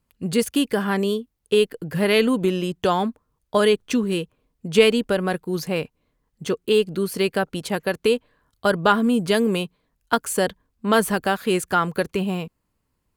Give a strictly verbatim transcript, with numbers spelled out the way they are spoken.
جس کی کہانی ایک گھریلو بلی ٹوم اور ایک چوہے جیری پر مرکوز ہے جو ایک دوسرے کا پیچھا کرتے اور باہمی جنگ میں اکثر مضحکہ خیز کام کرتے ہیں۔